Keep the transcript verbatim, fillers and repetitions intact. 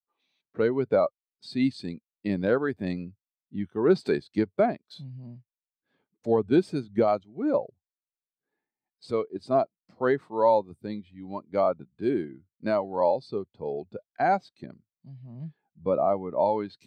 Pray without ceasing. In everything, Eucharistes, give thanks. Mm-hmm. For this is God's will. So it's not pray for all the things you want God to do. Now, we're also told to ask Him. Mm-hmm. But I would always